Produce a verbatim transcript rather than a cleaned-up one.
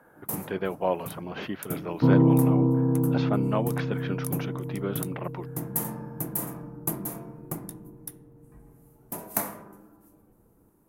que conté deu boles amb les xifres del zero al nou, es fan nou extraccions consecutives amb repús.